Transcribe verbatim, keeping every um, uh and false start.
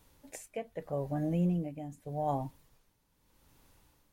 He looked skeptical when leaning against the wall.